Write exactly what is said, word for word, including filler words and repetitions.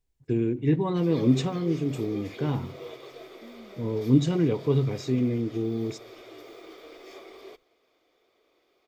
그 일본 하면 온천이 좀 좋으니까 어, 온천을 엮어서 갈 수 있는 곳